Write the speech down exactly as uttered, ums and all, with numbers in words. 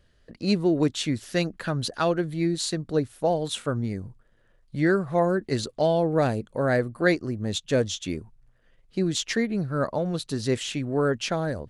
Evil which you think comes out of you simply falls from you. Your heart is all right, or I have greatly misjudged you." He was treating her almost as if she were a child.